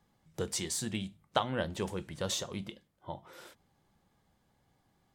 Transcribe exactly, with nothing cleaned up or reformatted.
的解释力当然就会比较小一点。哦